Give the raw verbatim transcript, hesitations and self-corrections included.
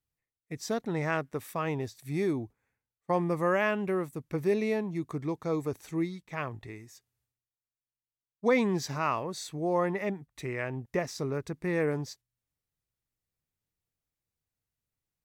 It certainly had the finest view. From the veranda of the pavilion you could look over three counties. Wayne's house wore an empty and desolate appearance.